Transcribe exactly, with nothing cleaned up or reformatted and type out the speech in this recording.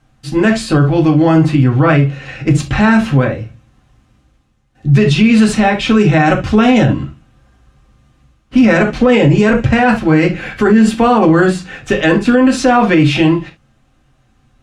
This next circle, the one to your right, it's pathway. That Jesus actually had a plan. He had a plan. He had a pathway for his followers to enter into salvation